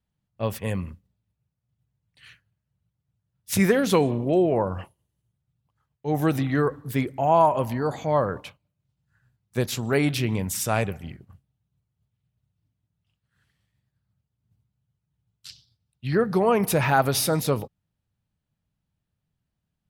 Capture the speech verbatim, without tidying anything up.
of him. See, there's a war over the, your, the awe of your heart that's raging inside of you. You're going to have a sense of